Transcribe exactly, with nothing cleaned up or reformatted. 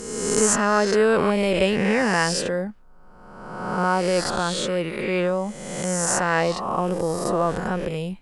This is how I do it when they ain't here, master. Odd expostulated Creedle, in an aside, audible to all the company.